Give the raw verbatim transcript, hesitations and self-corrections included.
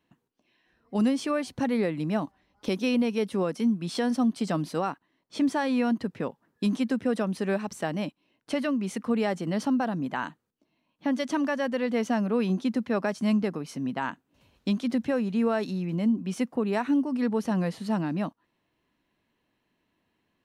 오는 시월 십팔일 열리며 개개인에게 주어진 미션 성취 점수와 심사위원 투표, 인기투표 점수를 합산해 최종 미스코리아진을 선발합니다. 현재 참가자들을 대상으로 인기투표가 진행되고 있습니다. 인기투표 일 위와 이 위는 미스코리아 한국일보상을 수상하며